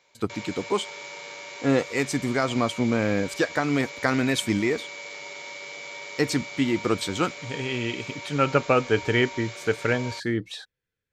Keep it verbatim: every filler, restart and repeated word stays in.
στο τι και το πώς. Ε, έτσι τη βγάζουμε, ας πούμε, φτια... κάνουμε, κάνουμε νέες φιλίες. Έτσι πήγε η πρώτη σεζόν. It's not about the trip, it's the friendships.